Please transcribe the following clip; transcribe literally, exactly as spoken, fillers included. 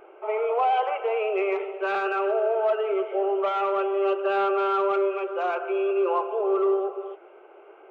بالوالدين إحسانا وذي القربى واليتامى والمساكين وقولوا